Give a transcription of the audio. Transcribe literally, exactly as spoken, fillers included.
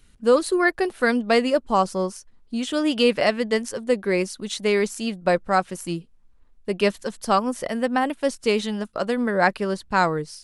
Those who were confirmed by the apostles usually gave evidence of the grace which they received by prophecy, the gift of tongues, and the manifestation of other miraculous powers.